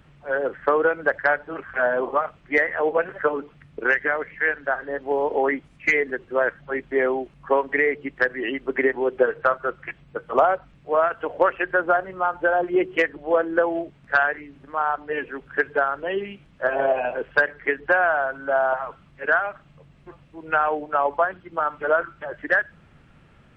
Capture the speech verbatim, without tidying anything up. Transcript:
فورا دەکات دوور پیای ئەوە نکەوت ڕێگا و شوێن دانێ بۆ ئەوەی کێ لە دوای خۆی بێ و کۆنگرەیەکی تەبیعی بگرێ بۆ دەرسان دەستکرد دەسەڵات و تو خۆشت دەزانی مامزەلال یەکێک بووە لەو کاریزما مێژ و کردانەی سەرکردە لە عێراق و ناو ناوبانگی مامزەلال و تاسیرات